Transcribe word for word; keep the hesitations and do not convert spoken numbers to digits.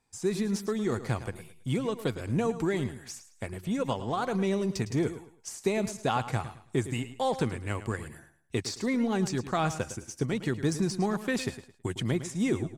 Decisions for your company. You look for the no-brainers. And if you have a lot of mailing to do, Stamps dot com is the ultimate no-brainer. It streamlines your processes to make your business more efficient, which makes you